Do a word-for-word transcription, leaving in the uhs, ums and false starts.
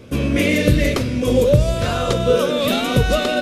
milikmu.